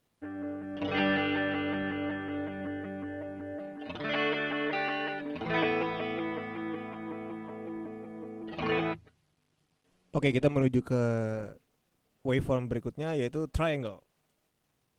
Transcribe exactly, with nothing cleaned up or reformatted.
Oke, kita menuju ke waveform berikutnya, yaitu triangle.